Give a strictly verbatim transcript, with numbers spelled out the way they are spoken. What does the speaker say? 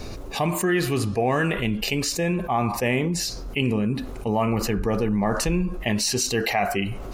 Humphreys was born in Kingston on Thames, England, along with her brother Martin and sister Kathy.